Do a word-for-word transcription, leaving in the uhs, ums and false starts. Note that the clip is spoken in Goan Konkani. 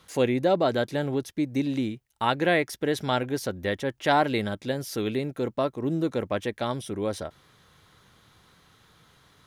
फरीदाबादांतल्यान वचपी दिल्ली, आग्रा एक्सप्रेस मार्ग सद्याच्या चार लेनांतल्यान स लेन करपाक रुंद करपाचें काम सुरू आसा.